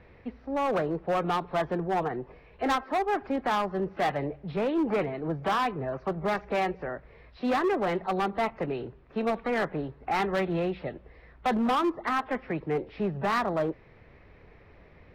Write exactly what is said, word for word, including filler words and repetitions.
Slowing for a Mount Pleasant woman. In October of two thousand seven, Jane Denon was diagnosed with breast cancer. She underwent a lumpectomy, chemotherapy, and radiation. But months after treatment, she's battling